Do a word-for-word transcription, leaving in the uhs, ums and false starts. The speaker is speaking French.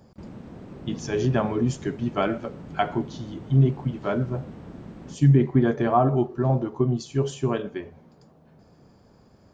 Il s'agit d'un mollusque bivalve, à coquille inéquivalve, sub-équilatérale au plan de commissure surélevé.